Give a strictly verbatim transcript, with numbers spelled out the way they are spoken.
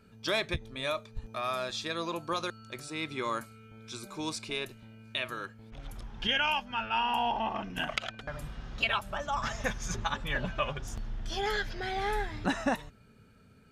Dre picked me up. Uh, she had her little brother, Xavier, which is the coolest kid ever. Get off my lawn! Get off my lawn! It's on your nose. Get off my lawn!